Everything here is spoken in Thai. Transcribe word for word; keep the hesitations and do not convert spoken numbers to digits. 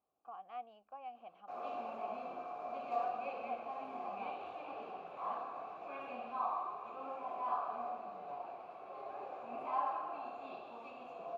ก่อนหน้านี้ก็ยังเห็นทำเอง